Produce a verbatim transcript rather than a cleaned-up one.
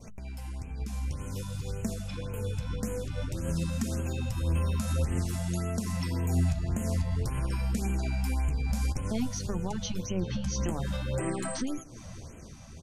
Thanks for watching J P Store. Please